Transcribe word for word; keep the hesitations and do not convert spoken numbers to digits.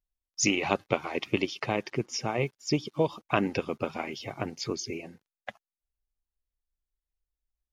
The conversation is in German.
Sie hat Bereitwilligkeit gezeigt, sich auch andere Bereiche anzusehen.